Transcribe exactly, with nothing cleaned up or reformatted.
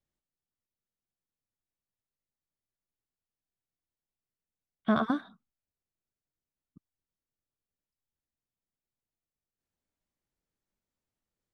Heeh.